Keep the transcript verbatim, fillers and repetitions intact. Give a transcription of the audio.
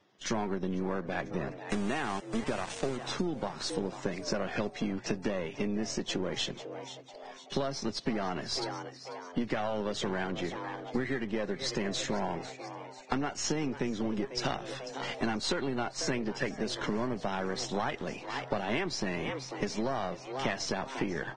stronger than you were back then. And now you've got a whole toolbox full of things that'll help you today in this situation. Plus, let's be honest, you've got all of us around you. We're here together to stand strong. I'm not saying things won't get tough, and I'm certainly not saying to take this coronavirus lightly. What I am saying is love casts out fear.